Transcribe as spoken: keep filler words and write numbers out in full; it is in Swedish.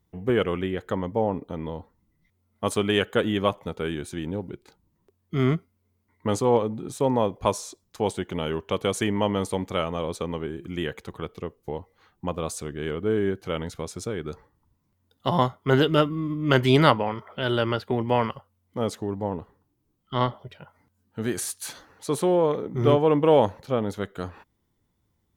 jobbigare att leka med barn än att... Alltså leka i vattnet är ju svinjobbigt. Mm. Men så, sådana pass, två stycken har jag gjort. Att jag simmar med en som tränar och sen har vi lekt och klättrat upp på madrasser och grejer. Och det är ju träningspass i sig det. Ja, men med, med dina barn? Eller med skolbarna? Nej, skolbarna. Ja, okej. Okay. Visst. Så, så mm. det har varit en bra träningsvecka.